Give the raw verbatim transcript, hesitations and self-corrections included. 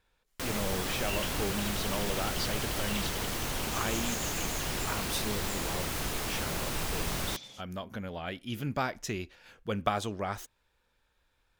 you know, Sherlock Holmes and all of that side of things. I absolutely love Sherlock Holmes. I'm not going to lie. Even back to when Basil Rath